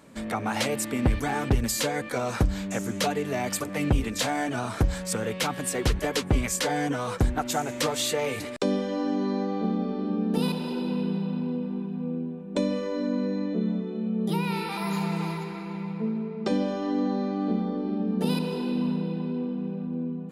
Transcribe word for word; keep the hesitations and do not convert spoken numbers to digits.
Got my head spinning round in a circle. Everybody lacks what they need internal, so they compensate with everything external. Not trying to throw shade.